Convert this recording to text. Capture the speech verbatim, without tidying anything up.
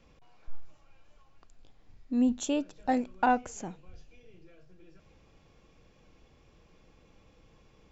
мечеть аль акса